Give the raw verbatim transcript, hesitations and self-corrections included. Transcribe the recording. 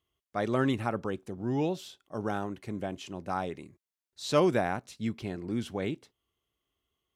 by learning how to break the rules around conventional dieting so that you can lose weight,